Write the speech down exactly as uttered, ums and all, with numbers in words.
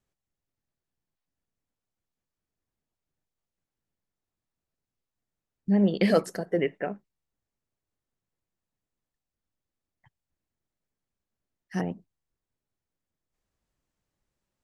何を使ってですか？はい。